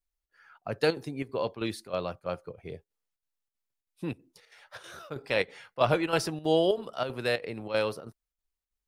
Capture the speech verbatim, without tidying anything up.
I don't think you've got a blue sky like I've got here. Hmm. Okay, but I hope you're nice and warm over there in Wales. And